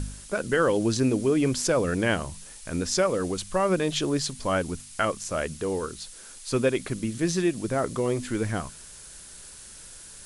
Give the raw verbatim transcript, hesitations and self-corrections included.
That barrel was in the Williams cellar now, and the cellar was providentially supplied with outside doors, so that it could be visited without going through the house.